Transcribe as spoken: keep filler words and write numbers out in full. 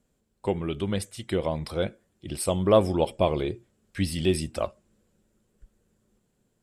Comme le domestique rentrait, il sembla vouloir parler, puis il hésita.